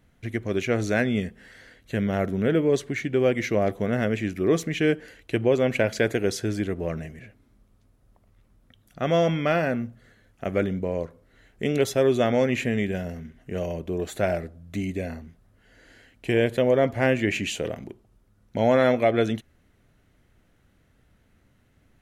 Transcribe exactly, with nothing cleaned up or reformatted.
که پادشاه زنیه که مردونه لباس پوشیده و اگه شوهر کنه همه چیز درست میشه که بازم شخصیت قصه زیر بار نمیره. اما من اولین بار این قصه رو زمانی شنیدم یا درست‌تر دیدم که احتمالاً پنج یا شیش سالم بود. مامانم قبل از این